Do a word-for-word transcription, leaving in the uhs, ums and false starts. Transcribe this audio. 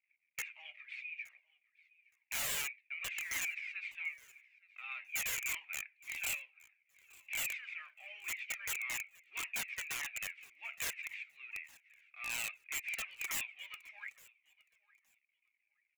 is all procedural. And unless you're in the system, uh, you don't know that. So cases are always turning on what gets into evidence, what gets excluded. Uh, in civil trials, will the court, will the court